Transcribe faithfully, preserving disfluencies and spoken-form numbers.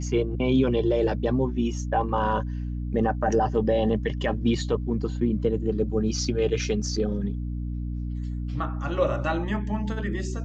se né io né lei l'abbiamo vista, ma me ne ha parlato bene perché ha visto appunto su internet delle buonissime recensioni. Ma allora, dal mio punto di vista